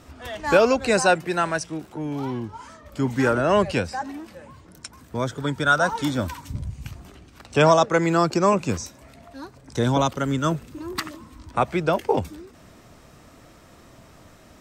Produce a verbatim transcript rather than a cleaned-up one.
Até o Luquinhas sabe empinar mais que o, que o, que o Bia, não é, Luquinhas? Eu acho que eu vou empinar daqui, João. Quer enrolar pra mim não aqui não, Luquinhas? Hã? Quer enrolar pra mim não? Não. Rapidão, pô.